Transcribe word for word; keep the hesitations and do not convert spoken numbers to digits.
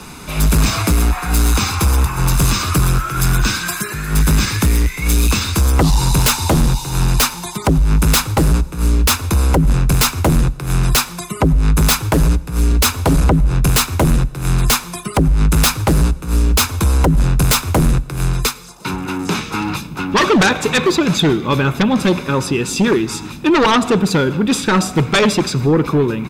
To episode two of our Thermaltake L C S series. In the last episode, we discussed the basics of water cooling